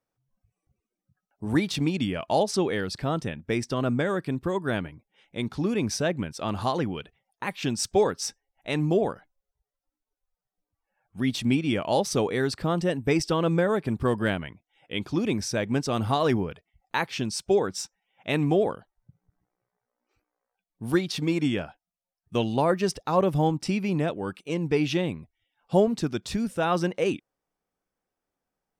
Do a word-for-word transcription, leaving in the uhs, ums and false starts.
Reach Media also airs content based on American programming, including segments on Hollywood, action, sports, and more. Reach Media also airs content based on American programming, including segments on Hollywood, action, sports, and more. Reach Media, the largest out-of-home T V network in Beijing, home to the two thousand eight